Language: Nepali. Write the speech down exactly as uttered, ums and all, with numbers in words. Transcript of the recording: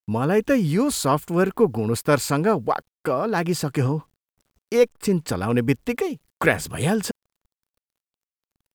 मलाई त यो सफ्टवेयरको गुणस्तरसँग वाक्क लागिसक्यो हौ। एकछिन चलाउने बित्तिकै क्र्यास भइहाल्छ।